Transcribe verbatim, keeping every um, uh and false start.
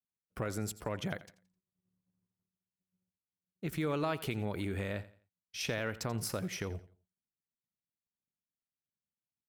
Presence Project. If you are liking what you hear, share it on social.